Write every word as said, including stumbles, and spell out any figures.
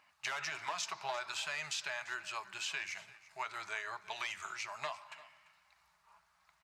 Judges must apply the same standards of decision, whether they are believers or not.